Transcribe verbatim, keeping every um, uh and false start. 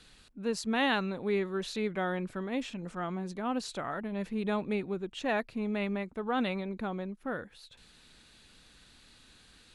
This man that we have received our information from has got to start, and if he don't meet with a check, he may make the running and come in first.